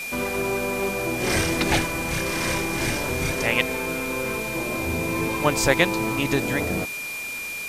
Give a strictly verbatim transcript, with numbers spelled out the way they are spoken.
Dang it. One second. Need to drink